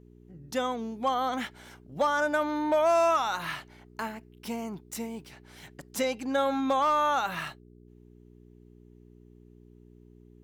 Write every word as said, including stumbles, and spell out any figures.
Don't want, wanna no more. I can't take, take no more.